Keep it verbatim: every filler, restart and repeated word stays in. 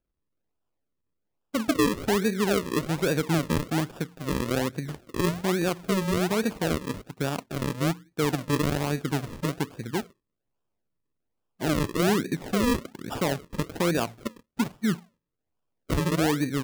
Şeyde biraz hızlı öğretmen konuşmak çıktı böyle. Biz insan yaptığımızda böyle şey yapmıştık ya. Büyük böyle bir herhalde bir sınıf getirdik. Onun için şey yaptık, şöyle yaptık. Böyle bir